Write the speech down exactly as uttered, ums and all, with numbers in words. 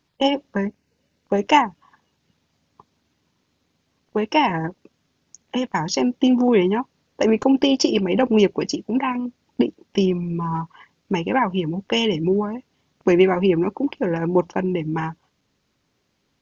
Ê, với với cả với cả ê bảo xem tin vui đấy nhá. Tại vì công ty chị mấy đồng nghiệp của chị cũng đang định tìm ờ, mấy cái bảo hiểm ok để mua ấy. Bởi vì bảo hiểm nó cũng kiểu là một phần để mà